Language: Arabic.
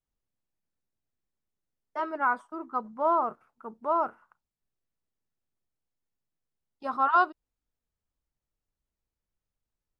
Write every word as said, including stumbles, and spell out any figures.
تامر عاشور جبار جبار. يا خرابي.